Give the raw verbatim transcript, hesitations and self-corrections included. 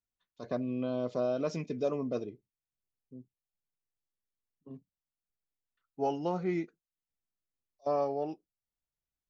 فكان فلازم تبدا له من بدري. م- م. والله. آه